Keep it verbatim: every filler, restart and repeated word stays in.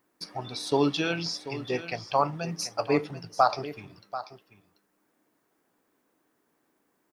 On the soldiers in their cantonments away from the battlefield.